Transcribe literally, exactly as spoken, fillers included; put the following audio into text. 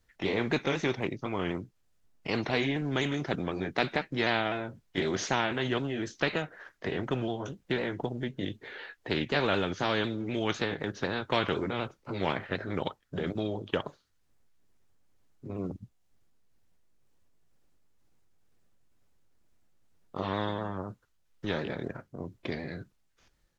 Thì em cứ tới siêu thị xong rồi em thấy mấy miếng thịt mà người ta cắt ra kiểu size nó giống như steak á, thì em cứ mua chứ em cũng không biết gì. Thì chắc là lần sau em mua xe em sẽ coi rượu đó là thân ngoài hay thân nội để mua chọn. Ừ. À, dạ dạ dạ, ok.